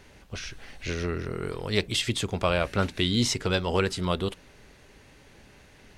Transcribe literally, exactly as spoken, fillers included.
Je, je, je, il suffit de se comparer à plein de pays, c'est quand même relativement à d'autres.